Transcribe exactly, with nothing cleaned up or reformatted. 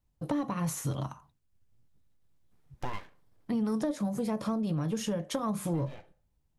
爸爸死了。爸你能再重复一下汤底吗？就是丈夫